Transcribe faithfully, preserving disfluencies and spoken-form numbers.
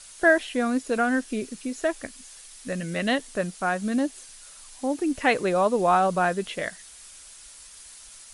First, she only sat on her feet a few seconds, then a minute, then five minutes, holding tightly all the while by the chair.